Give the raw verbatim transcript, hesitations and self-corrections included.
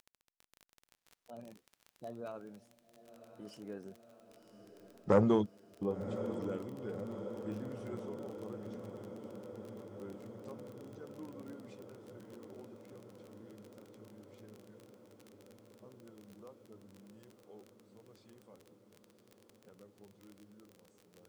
Aynen. Gel bir abimiz. Yeşil gözlü. Ben de o kullanmayı dilerdim de yani belli bir süre sonra onlara gıcık oluyoruz. Böyle çünkü tam Cem durduruyor, bir şeyler söylüyor. Orada piyano çalıyor, gitar çalıyor, bir şey yapıyor. Lan diyorum bırak da niye o sonra şeyi fark ettim. Ya ben kontrol edebiliyorum aslında.